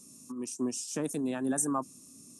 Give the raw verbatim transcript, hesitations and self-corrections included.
مش مش شايف إن يعني لازم